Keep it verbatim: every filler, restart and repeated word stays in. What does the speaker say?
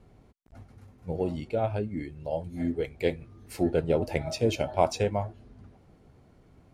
我依家喺元朗裕榮徑，附近有停車場泊車嗎